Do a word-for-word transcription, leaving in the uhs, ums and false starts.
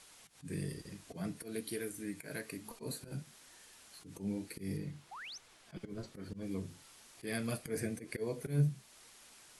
de cuánto le quieres dedicar a qué cosa. Supongo que algunas personas lo tienen más presente que otras,